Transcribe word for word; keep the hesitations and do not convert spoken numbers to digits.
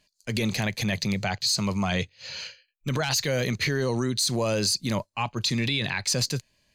again, kind of connecting it back to some of my Nebraska Imperial roots was, you know, opportunity and access to